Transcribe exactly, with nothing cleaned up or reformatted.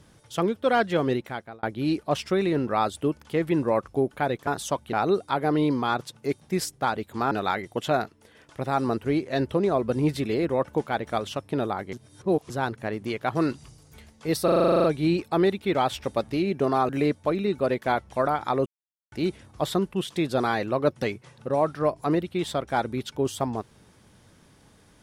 संयुक्त राज्य अमेरिकाका लागि अस्ट्रेलियन राजदूत केभिन रडको कार्यकाल सकिहाल आगामी मार्च एकतीस तारिखमा लागेको छ। प्रधानमन्त्री एन्थोनी अल्बनिजीले रडको कार्यकाल सकिन लागेको जानकारी दिएका हुन्। यसअघि अमेरिकी राष्ट्रपति डोनाल्डले पहिले गरेका कडा आलोचनाप्रति असन्तुष्टि जनाए लगत्तै रड र अमेरिकी सरकार बीचको सम्मत